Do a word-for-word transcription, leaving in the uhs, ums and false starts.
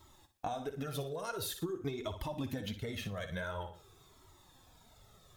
Uh, th- there's a lot of scrutiny of public education right now